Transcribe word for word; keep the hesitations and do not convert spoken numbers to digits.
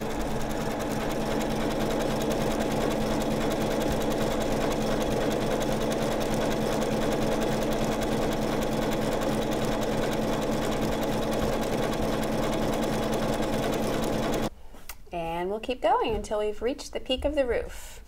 And we'll keep going until we've reached the peak of the roof.